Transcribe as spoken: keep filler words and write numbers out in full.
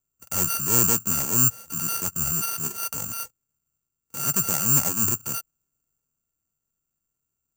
Als Lehrbecken herum die Stätten eines Schneesturms. Er hatte für einen Augenblick das